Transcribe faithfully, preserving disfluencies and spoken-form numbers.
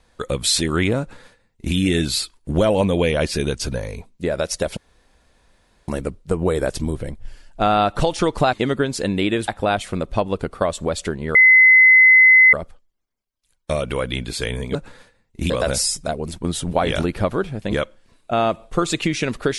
of Syria. He is well on the way. I say that's an A. Yeah, that's definitely the, the way that's moving. Uh, cultural clash, immigrants and natives, backlash from the public across Western Europe. Uh, do I need to say anything? He, well, that's, that one's was widely yeah. covered, I think. Yep. Uh, persecution of Christians.